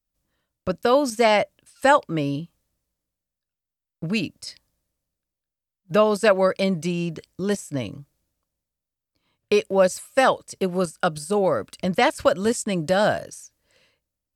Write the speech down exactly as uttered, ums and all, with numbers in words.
But those that felt me wept. Those that were indeed listening. It was felt. It was absorbed. And that's what listening does.